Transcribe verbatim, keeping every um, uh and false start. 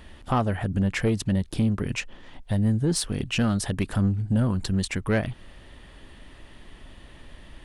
Father had been a tradesman at Cambridge, and in this way Jones had become known to Mister Grey.